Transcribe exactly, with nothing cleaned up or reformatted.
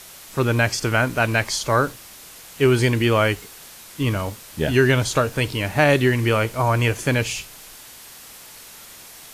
for the next event, that next start, it was going to be like, you know, yeah. you're going to start thinking ahead. You're going to be like, oh, I need to finish